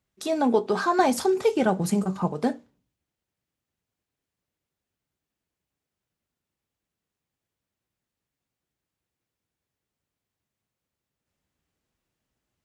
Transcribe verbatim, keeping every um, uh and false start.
느끼는 것도 하나의 선택이라고 생각하거든?